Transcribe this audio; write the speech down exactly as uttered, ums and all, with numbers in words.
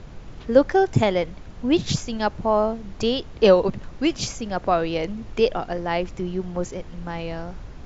Local talent. Which Singapore dead eh, which Singaporean dead or alive do you most admire?